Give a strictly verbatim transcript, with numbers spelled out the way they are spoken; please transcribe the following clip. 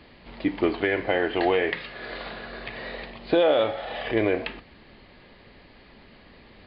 keep those vampires away. So, I'm gonna